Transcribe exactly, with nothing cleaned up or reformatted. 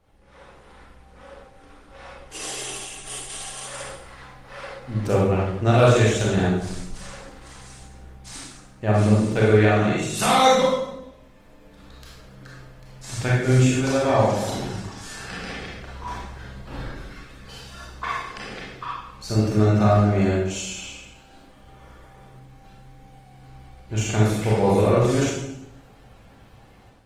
Dobra, na razie jeszcze nie. Ja mam do tego Jana iść. Tak by mi się wydawało. Sentymentalny miecz. Mieszkając w powozu, ale również